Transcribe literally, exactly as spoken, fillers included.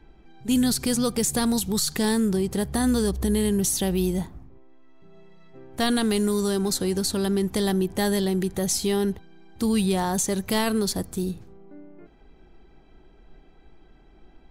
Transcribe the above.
Dinos qué es lo que estamos buscando y tratando de obtener en nuestra vida. Tan a menudo hemos oído solamente la mitad de la invitación tuya a acercarnos a ti.